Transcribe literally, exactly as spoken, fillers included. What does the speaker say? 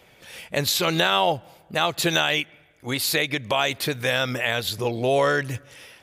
And so now, now tonight, we say goodbye to them as the Lord